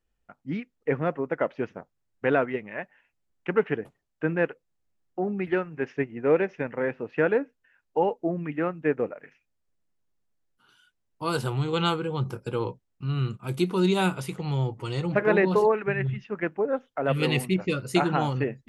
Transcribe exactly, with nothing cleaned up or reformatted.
Y es una pregunta capciosa. Vela bien, ¿eh? ¿Qué prefieres? ¿Tener un millón de seguidores en redes sociales o un millón de dólares? Oh, esa es muy buena pregunta, pero mm, aquí podría así como poner un Sácale poco así todo el como beneficio que puedas a la el pregunta. beneficio, así Ajá, como, sí.